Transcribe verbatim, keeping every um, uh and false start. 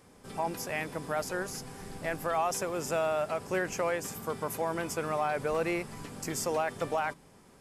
pumps and compressors. And for us, it was a, a clear choice for performance and reliability to select the Black